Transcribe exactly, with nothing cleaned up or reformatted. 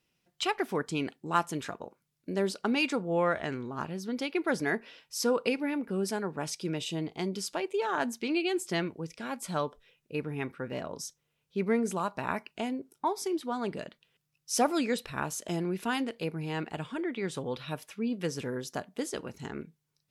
Chapter fourteen, Lot's in trouble. There's a major war and Lot has been taken prisoner, so Abraham goes on a rescue mission, and despite the odds being against him, with God's help, Abraham prevails. He brings Lot back, and all seems well and good. Several years pass, and we find that Abraham, at one hundred years old, have three visitors that visit with him.